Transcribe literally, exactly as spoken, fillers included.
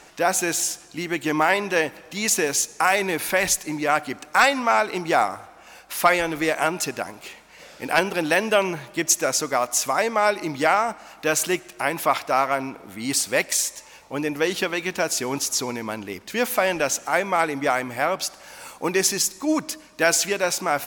dass es, liebe Gemeinde, dieses eine Fest im Jahr gibt. Einmal im Jahr feiern wir Erntedank. In anderen Ländern gibt es das sogar zweimal im Jahr. Das liegt einfach daran, wie es wächst und in welcher Vegetationszone man lebt. Wir feiern das einmal im Jahr im Herbst und es ist gut, dass wir das mal